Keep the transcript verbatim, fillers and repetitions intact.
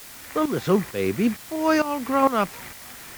The little baby boy all grown up.